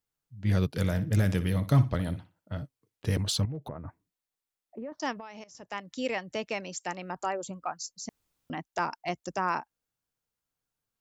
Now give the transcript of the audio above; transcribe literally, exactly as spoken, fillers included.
vihatut eläin, eläinten vihan kampanjan ää, teemassa mukana? Jossain vaiheessa tämän kirjan tekemistä niin mä tajusin kanssa sen, että, että tämä